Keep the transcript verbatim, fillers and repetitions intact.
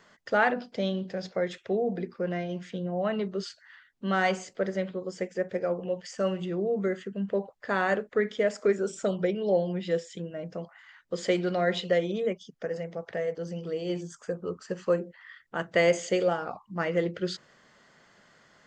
Claro que tem transporte público, né? Enfim, ônibus, mas se, por exemplo, você quiser pegar alguma opção de Uber, fica um pouco caro porque as coisas são bem longe, assim, né? Então, você ir do norte da ilha, que, por exemplo, a Praia dos Ingleses, que você falou que você foi até, sei lá, mais ali para o